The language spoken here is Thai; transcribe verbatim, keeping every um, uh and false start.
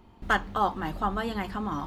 ตัดออกหมายความว่ายังไงคะหมอ